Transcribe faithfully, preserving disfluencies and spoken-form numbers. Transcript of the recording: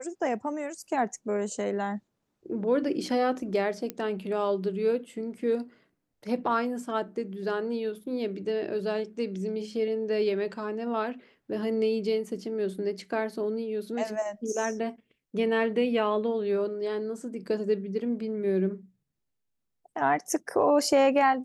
da yapamıyoruz ki artık böyle şeyler. Bu arada iş hayatı gerçekten kilo aldırıyor. Çünkü hep aynı saatte düzenli yiyorsun ya. Bir de özellikle bizim iş yerinde yemekhane var. Ve hani ne yiyeceğini seçemiyorsun. Ne çıkarsa onu yiyorsun. Ve çıkan Evet. şeyler de genelde yağlı oluyor. Yani nasıl dikkat edebilirim bilmiyorum. Artık o şeye geldi.